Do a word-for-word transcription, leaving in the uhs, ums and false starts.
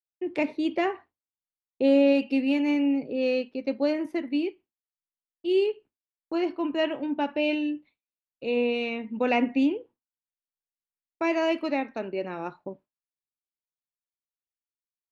cajitas eh, que vienen, eh, que te pueden servir y puedes comprar un papel eh, volantín para decorar también abajo.